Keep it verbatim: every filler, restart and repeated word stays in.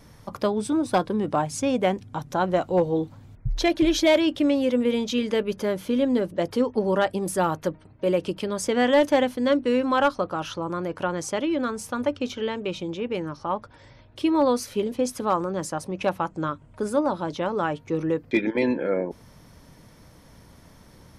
Haqda uzun uzadı mübahisə edən ata və oğul. Çəkilişləri iki min iyirmi birinci ildə bitən film növbəti uğura imza atıb. Belə ki, kinosevərlər tərəfindən böyük maraqla qarşılanan ekran əsəri Yunanistanda keçirilən beşinci Beynəlxalq Kimolos Film Festivalının əsas mükafatına Qızıl Ağaca layiq görülüb. Filmin